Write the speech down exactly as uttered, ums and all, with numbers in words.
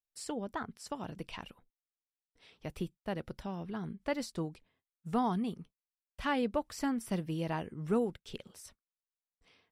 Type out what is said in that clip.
Sådant, svarade Karo. Jag tittade på tavlan där det stod varning. Thaiboxen serverar roadkills.